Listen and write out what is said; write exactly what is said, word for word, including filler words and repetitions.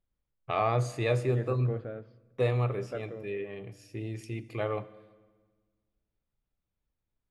Ah, sí, ha sido y todo esas un cosas. tema Exacto. reciente. Sí, sí, claro.